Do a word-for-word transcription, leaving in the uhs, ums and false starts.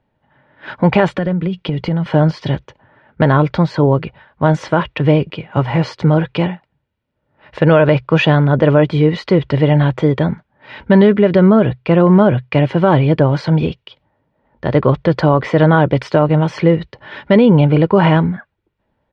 Hon kastade en blick ut genom fönstret, men allt hon såg var en svart vägg av höstmörker. För några veckor sedan hade det varit ljust ute vid den här tiden, men nu blev det mörkare och mörkare för varje dag som gick. Det hade gått ett tag sedan arbetsdagen var slut, men ingen ville gå hem.